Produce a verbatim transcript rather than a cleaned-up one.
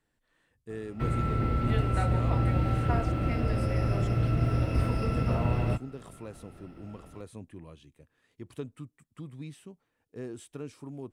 Uma vida profunda reflexão, uma reflexão teológica. E, portanto, tudo, tudo isso uh, se transformou